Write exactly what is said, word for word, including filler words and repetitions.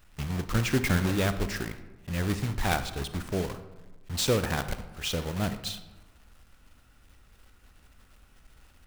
And the prince returned to the apple tree, and everything passed as before, and so it happened for several nights.